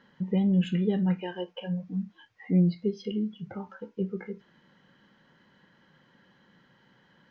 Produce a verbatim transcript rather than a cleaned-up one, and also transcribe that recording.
L'écrivaine Julia Margaret Cameron fut une spécialiste du portrait évocatif.